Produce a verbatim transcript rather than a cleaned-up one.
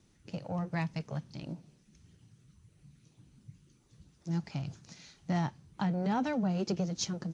Okay, or graphic lifting. Okay, the another way to get a chunk of